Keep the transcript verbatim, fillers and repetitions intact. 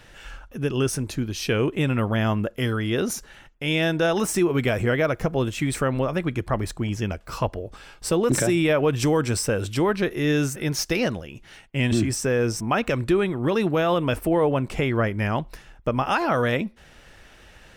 that listen to the show in and around the areas. And uh, let's see what we got here. I got a couple to choose from. Well, I think we could probably squeeze in a couple. So let's okay. see uh, what Georgia says. Georgia is in Stanley, and mm. she says, Mike, I'm doing really well in my four oh one k right now, but my I R A